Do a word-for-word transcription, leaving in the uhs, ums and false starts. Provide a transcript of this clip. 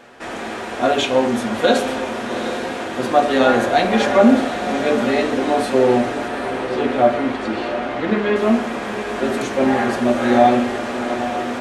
Alle Schrauben sind fest, das Material ist eingespannt und wir drehen immer so ca. fünfzig Millimeter. Dazu spannen wir das Material